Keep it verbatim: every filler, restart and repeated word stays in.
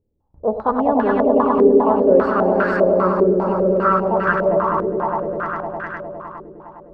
অসমীয়া মূল